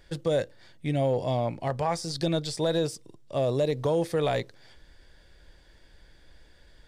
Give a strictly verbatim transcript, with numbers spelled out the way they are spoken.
but you know, um, our boss is gonna just let us uh, let it go for like